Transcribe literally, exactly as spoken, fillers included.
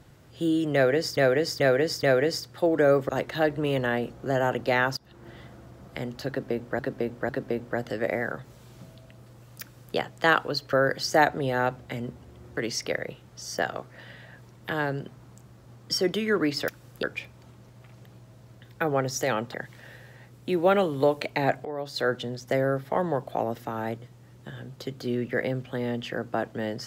He noticed, noticed, noticed, noticed, pulled over, like hugged me, and I let out a gasp and took a big breath, a big breath, a big breath of air. Yeah, that was per sat me up and pretty scary. So, um, so do your research. I want to stay on there. You want to look at oral surgeons. They're far more qualified um, to do your implants, your abutments,